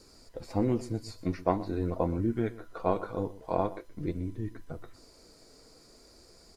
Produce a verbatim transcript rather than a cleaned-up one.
Das Handelsnetz umspannte den Raum Lübeck, Krakau, Prag, Venedig, Bug.